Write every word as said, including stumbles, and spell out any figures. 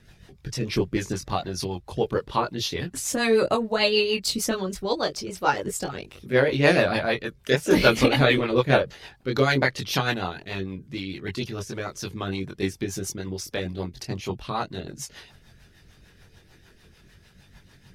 potential business partners or corporate partnerships. So a way to someone's wallet is via the stomach. Very, yeah, I, I guess that's what, how you want to look at it. But going back to China and the ridiculous amounts of money that these businessmen will spend on potential partners,